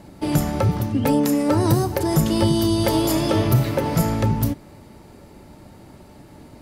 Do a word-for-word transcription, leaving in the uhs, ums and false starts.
बिना